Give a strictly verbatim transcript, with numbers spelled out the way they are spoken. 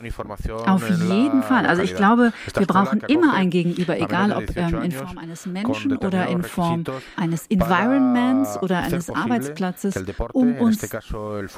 Auf jeden Fall. Also ich glaube, wir brauchen immer ein Gegenüber, egal ob ähm, in Form eines Menschen oder in Form eines Environments oder eines Arbeitsplatzes, um uns